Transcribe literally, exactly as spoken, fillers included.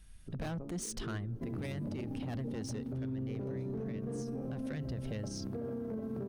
About this time, the Grand Duke had a visit from a neighboring prince, a friend of his.